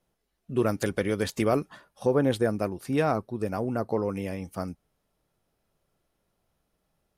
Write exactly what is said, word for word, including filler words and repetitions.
Durante el periodo estival, jóvenes de Andalucía acuden a una colonia infantil